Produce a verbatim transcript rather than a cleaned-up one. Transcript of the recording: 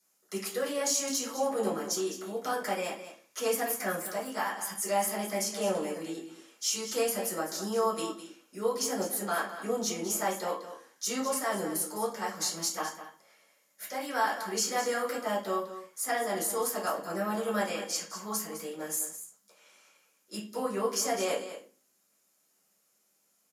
ビクトリア州地方部の町ポーパンカで警察官ふたりが殺害された事件をめぐり、州警察は金曜日、容疑者の妻よんじゅうにさいとじゅうごさいの息子を逮捕しました。ふたりは取り調べを受けた後、さらなる捜査が行われるまで釈放されています。一方、容疑者で